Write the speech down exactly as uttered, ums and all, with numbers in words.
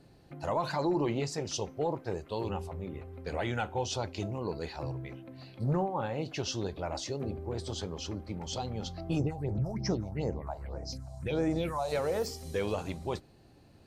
Trabaja duro y es el soporte de toda una familia, pero hay una cosa que no lo deja dormir. No ha hecho su declaración de impuestos en los últimos años y debe mucho dinero a la I R S. ¿Debe dinero a la I R S? Deudas de impuestos.